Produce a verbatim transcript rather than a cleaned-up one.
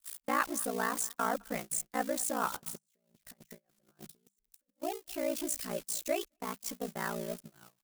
That was the last our prince ever saw of the strange country of the monkeys. The wind carried his kite straight back to the Valley of Mo.